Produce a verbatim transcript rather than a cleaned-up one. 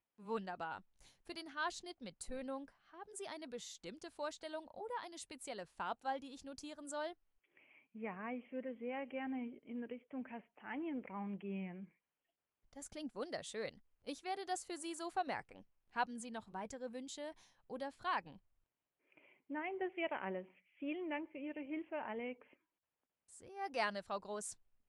Wunderbar. Für den Haarschnitt mit Tönung haben Sie eine bestimmte Vorstellung oder eine spezielle Farbwahl, die ich notieren soll? Ja, ich würde sehr gerne in Richtung Kastanienbraun gehen. Das klingt wunderschön. Ich werde das für Sie so vermerken. Haben Sie noch weitere Wünsche oder Fragen? Nein, das wäre alles. Vielen Dank für Ihre Hilfe, Alex. Sehr gerne, Frau Groß.